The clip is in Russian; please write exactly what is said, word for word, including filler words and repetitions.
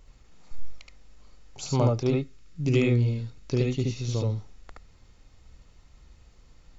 смотреть древние третий сезон